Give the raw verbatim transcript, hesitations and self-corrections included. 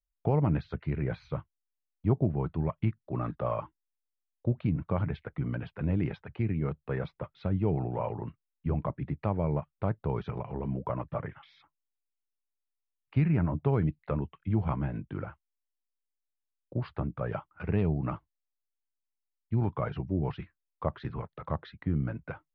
Kolmannessa kirjassa joku voi tulla ikkunan taa. Kukin kahdestakymmenestäneljästä kirjoittajasta sai joululaulun, jonka piti tavalla tai toisella olla mukana tarinassa. Kirjan on toimittanut Juha Mäntylä. Kustantaja Reuna. Julkaisuvuosi kaksituhattakaksikymmentä.